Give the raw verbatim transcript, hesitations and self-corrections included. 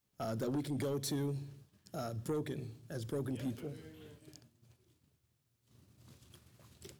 uh, that we can go to uh, broken, as broken people.